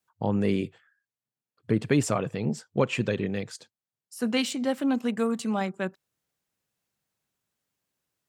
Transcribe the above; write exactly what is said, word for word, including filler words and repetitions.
on the B two B side of things, what should they do next? So they should definitely go to my website